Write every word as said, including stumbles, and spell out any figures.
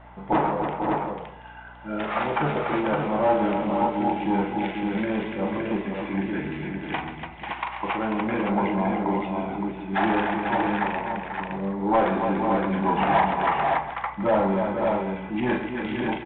А вот это пример на радио на случае имеется этих активитетов. По крайней мере, можно быть лазить, лазить. Да, да, есть, есть.